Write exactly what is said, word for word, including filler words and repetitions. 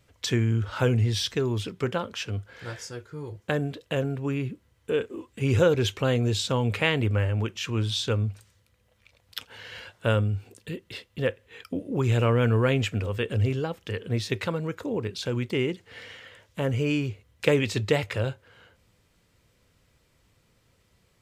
to hone his skills at production. That's so cool. And and we uh, he heard us playing this song Candyman, which was um, um, you know, we had our own arrangement of it, and he loved it, and he said, "Come and record it." So we did, and he gave it to Decca.